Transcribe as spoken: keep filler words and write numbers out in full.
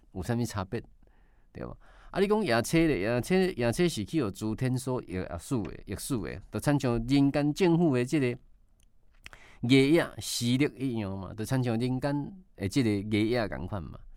有啥物差别，对无？啊，你讲夜车咧，夜车夜车是去有诸天所约束的、约束的，就亲像人间政府的即个业业势力一样嘛，就亲像人间的即个业业共款嘛。